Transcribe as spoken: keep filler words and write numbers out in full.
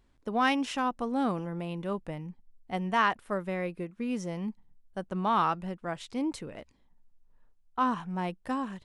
The wine shop alone remained open, and that for a very good reason, that the mob had rushed into it. Ah, my God!